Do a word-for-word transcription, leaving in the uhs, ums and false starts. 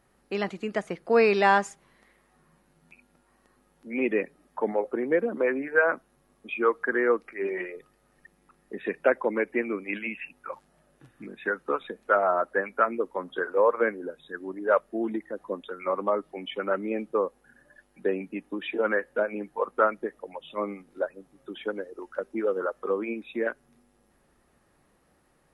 en las distintas escuelas? Mire, como primera medida, yo creo que se está cometiendo un ilícito, ¿no es cierto? Se está atentando contra el orden y la seguridad pública, contra el normal funcionamiento de instituciones tan importantes como son las instituciones educativas de la provincia.